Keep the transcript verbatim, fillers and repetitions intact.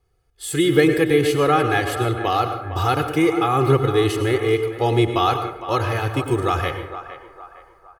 سری Venkateshwara national park Bharat کے آندھرا پردیش میں ایک قومی پارک اور حیاتی کرہ ہے۔